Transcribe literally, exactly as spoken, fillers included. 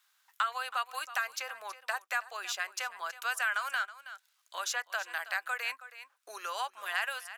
आवय बापूय तांचेर मोडटात त्या पयशांचें म्हत्व जाणवना अशा तरणाट्यां कडेन उलोवप म्हळ्यारूच